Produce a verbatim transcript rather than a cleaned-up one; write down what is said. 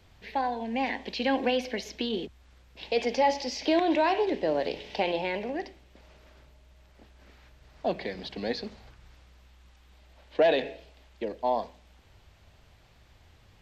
Follow a map, but you don't race for speed. It's a test of skill and driving ability. Can you handle it? Okay, Mister Mason. Freddie, you're on.